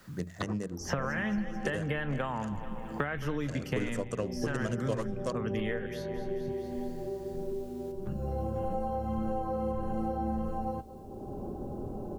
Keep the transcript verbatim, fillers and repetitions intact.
بنحن ال- Sarang, then Gangong, gradually كل became فترة وكل ما نكبر Serangoon أكتر over the years.